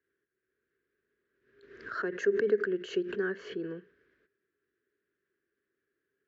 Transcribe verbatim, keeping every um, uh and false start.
Хочу переключить на Афину.